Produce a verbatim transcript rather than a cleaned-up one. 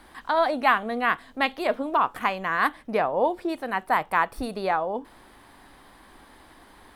เอออีกอย่างนึงอ่ะแม็กกี้อย่าเพิ่งบอกใครนะเดี๋ยวพี่จะนัดแจกการ์ดทีเดียว